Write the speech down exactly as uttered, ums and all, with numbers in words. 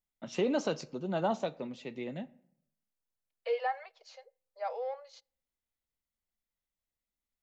Şeyi nasıl açıkladı? Neden saklamış hediyeni? Eğlenmek için. Ya o onun için